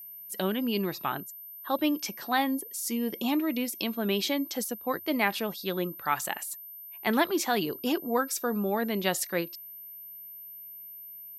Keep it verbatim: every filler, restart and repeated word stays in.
own immune response, helping to cleanse, soothe, and reduce inflammation to support the natural healing process. And let me tell you, it works for more than just scraped.